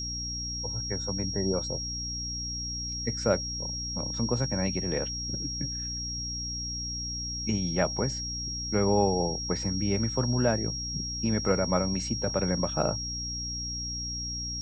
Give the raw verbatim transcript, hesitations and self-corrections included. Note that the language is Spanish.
cosas que son bien tediosas. Exacto. No, son cosas que nadie quiere leer. Y ya pues, luego pues envié mi formulario y me programaron mi cita para la embajada.